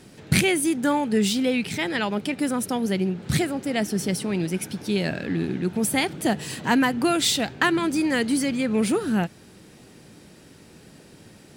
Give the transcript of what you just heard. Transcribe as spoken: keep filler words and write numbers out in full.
président de Gilet Ukraine. Alors, dans quelques instants, vous allez nous présenter l'association et nous expliquer euh, le, le concept. À ma gauche, Amandine Duzelier, bonjour.